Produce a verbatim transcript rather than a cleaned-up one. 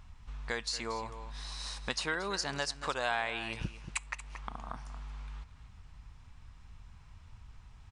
go to your materials and let's put a uh,